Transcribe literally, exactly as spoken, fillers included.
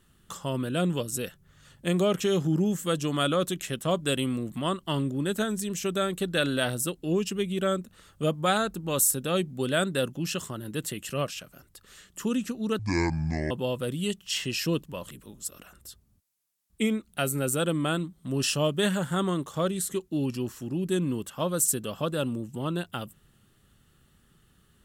کاملا واضح. انگار که حروف و جملات کتاب در این موومان آنگونه تنظیم شدن که در لحظه اوج بگیرند و بعد با صدای بلند در گوش خواننده تکرار شوند، طوری که او را در ناباوری چه شد باقی بگذارند. این از نظر من مشابه همان کاری است که اوج و فرود نوت‌ها و صداها در موومان اول